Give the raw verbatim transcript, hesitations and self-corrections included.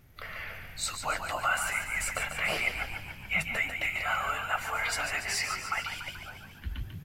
Su puerto base es Cartagena y está integrado en la Fuerza de Acción Marítima.